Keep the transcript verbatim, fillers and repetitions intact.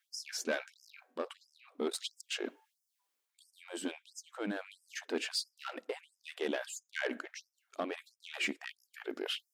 seslendirme öz çizici. Günümüzün fizik önemli güç açısından en iyi gelen süper güç Amerika Birleşik Devletleri'dir.